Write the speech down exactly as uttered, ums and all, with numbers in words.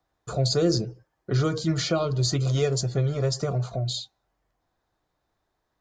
Française, Joachim Charles de Seglières et sa famille restèrent en France.